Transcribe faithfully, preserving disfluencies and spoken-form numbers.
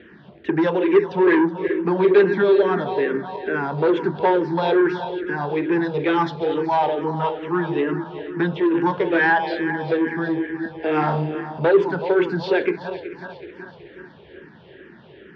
to be able to get through, but we've been through a lot of them. Uh, most of Paul's letters, uh, we've been in the Gospels, a lot of them, not through them. Been through the book of Acts, and we've been through um, most of First and Second